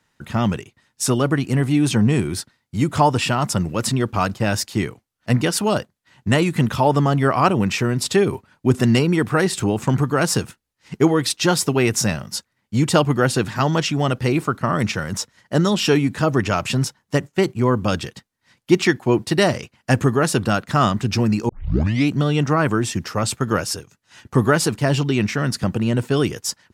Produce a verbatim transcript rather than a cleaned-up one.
or comedy, celebrity interviews or news, you call the shots on what's in your podcast queue. And guess what? Now you can call them on your auto insurance too with the Name Your Price tool from Progressive. It works just the way it sounds. You tell Progressive how much you want to pay for car insurance, and they'll show you coverage options that fit your budget. Get your quote today at Progressive dot com to join the over eight million drivers who trust Progressive. Progressive Casualty Insurance Company and Affiliates.